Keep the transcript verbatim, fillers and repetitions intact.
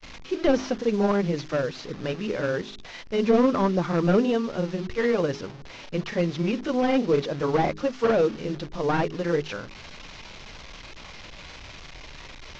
He does something more in his verse, it may be urged, than drone on the harmonium of imperialism and transmute the language of the Ratcliffe Road into polite literature.